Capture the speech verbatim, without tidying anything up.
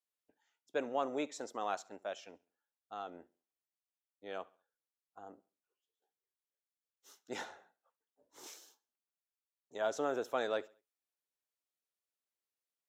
It's been one week since my last confession. Um, you know, um, yeah. Yeah, sometimes it's funny, like,